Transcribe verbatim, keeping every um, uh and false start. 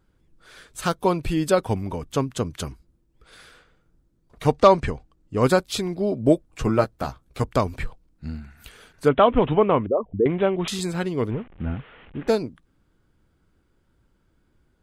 사건 피의자 검거 점점점. 겹다운표. 여자친구 목 졸랐다. 겹다운표. 음. 일단 다운표가 두 번 나옵니다. 냉장고 시신 살인이거든요. 네. 일단